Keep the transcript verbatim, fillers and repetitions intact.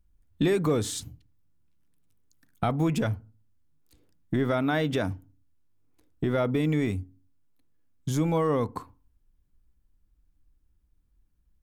Lagos, Abuja, River Niger, River Benue, Zuma Rock.